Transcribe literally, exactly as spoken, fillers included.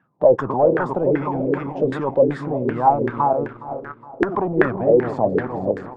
Toľko tvoje postrehy, čo si o tom myslím ja, Michal. Úprimne veľmi som